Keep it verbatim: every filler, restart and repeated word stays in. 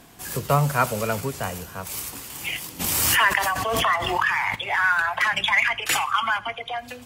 ถูกต้องครับผมกำลังพูดสายอยู่ครับค่ะกำลังพูดสายอยู่ค่ะทางดิฉันค่ะติดต่อเข้ามาเพื่อจะแจ้งเรื่อง